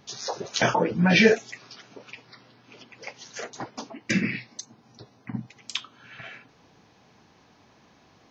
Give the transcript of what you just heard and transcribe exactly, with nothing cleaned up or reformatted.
faire quoi une majeure.